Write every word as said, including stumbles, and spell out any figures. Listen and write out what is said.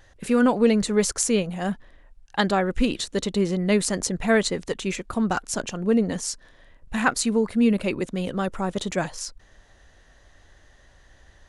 If you are not willing to risk seeing her, and I repeat that it is in no sense imperative that you should combat such unwillingness, perhaps you will communicate with me at my private address.